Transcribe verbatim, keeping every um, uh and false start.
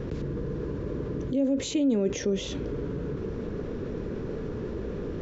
я вообще не учусь